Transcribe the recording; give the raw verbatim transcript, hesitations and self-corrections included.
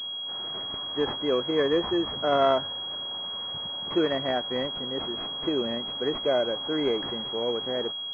this deal here. This is uh, two and a half inch, and this is two inch, but it's got a three eighths inch wall, which I had to